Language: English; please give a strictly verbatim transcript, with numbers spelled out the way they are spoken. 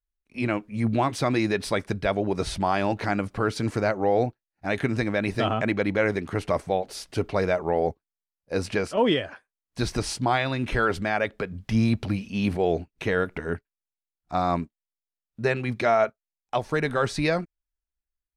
you know, you want somebody that's like the devil with a smile kind of person for that role. And I couldn't think of anything, uh-huh. anybody better than Christoph Waltz to play that role as just, oh yeah, just the smiling, charismatic, but deeply evil character. Um, then we've got Alfredo Garcia,